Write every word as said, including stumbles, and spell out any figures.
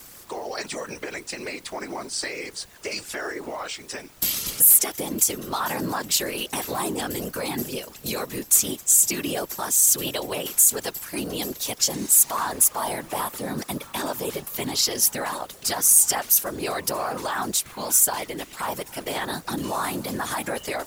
Goal line, Jordan Binnington made twenty-one saves. Dave Ferry, Washington. Step into modern luxury at Langham in Grandview. Your boutique Studio Plus suite awaits with a premium kitchen, spa-inspired bathroom, and elevated finishes throughout. Just steps from your door, lounge poolside in a private cabana, unwind in the hydrotherapy